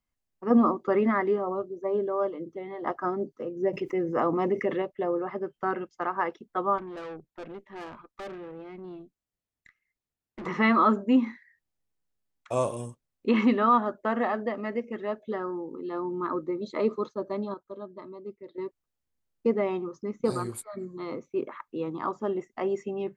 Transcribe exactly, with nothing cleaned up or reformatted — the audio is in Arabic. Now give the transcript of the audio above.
حاجات مقطرين عليها برضه زي اللي هو الانترنال اكاونت اكزيكتيف او ميديكال ريب، لو الواحد اضطر بصراحة اكيد طبعا لو اضطريتها هضطر يعني. انت فاهم قصدي؟ اه اه. يعني لو هضطر ابدا ميديكال ريب، لو لو ما قداميش اي فرصة تانية هضطر ابدا ميديكال ريب كده يعني. بس نفسي ابقى ايوه. مثلا سي- يعني اوصل لاي سينيور